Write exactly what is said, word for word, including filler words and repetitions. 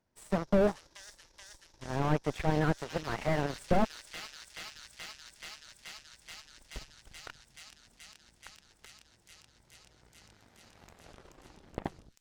simple. I like to try not to hit my head on stuff.